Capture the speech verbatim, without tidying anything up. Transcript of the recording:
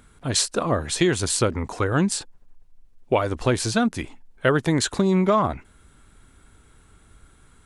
My stars, here's a sudden clearance. Why, the place is empty. Everything's clean gone.